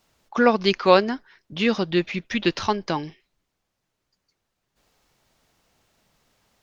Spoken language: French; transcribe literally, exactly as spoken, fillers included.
chlordécone dure depuis plus de trente ans.